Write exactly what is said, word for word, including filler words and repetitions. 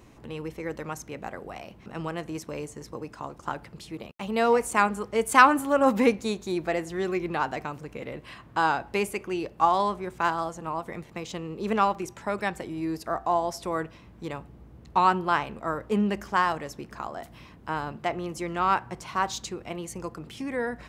We figured there must be a better way. And one of these ways is what we call cloud computing. I know it sounds it sounds a little bit geeky, but it's really not that complicated. Uh, basically, all of your files and all of your information, even all of these programs that you use, are all stored, you know, online or in the cloud, as we call it. Um, that means you're not attached to any single computer